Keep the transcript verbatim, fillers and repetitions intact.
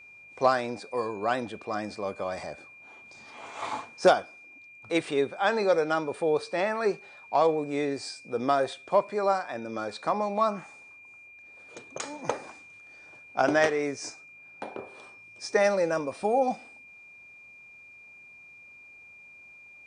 planes or a range of planes like I have. So if you've only got a number four Stanley, I will use the most popular and the most common one, and that is Stanley number four.